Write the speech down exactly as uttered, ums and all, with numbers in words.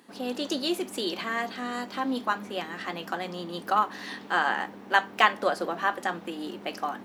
โอเคจริงๆยี่สิบสี่ถ้าถ้าถ้ามีความเสี่ยงอะค่ะในกรณีนี้ก็รับการตรวจสุขภาพประจำปีไปก่อน